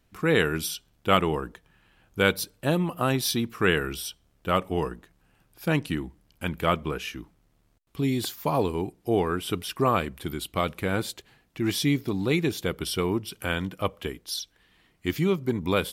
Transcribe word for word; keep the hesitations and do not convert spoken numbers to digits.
prayers dot org. That's M I C prayers dot org. Thank you, and God bless you. Please follow or subscribe to this podcast to receive the latest episodes and updates. If you have been blessed